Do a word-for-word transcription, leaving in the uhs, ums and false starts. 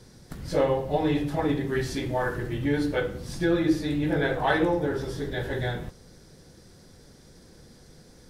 So only twenty degrees C water could be used, but still you see even at idle there's a significant